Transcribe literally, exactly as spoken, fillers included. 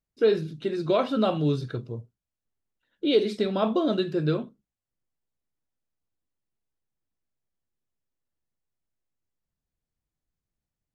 Eles- Que eles gostam da música, pô. E eles têm uma banda, entendeu?